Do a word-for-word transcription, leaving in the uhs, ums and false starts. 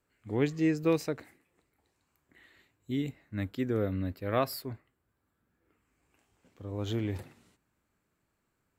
гвозди из досок и накидываем на террасу. Проложили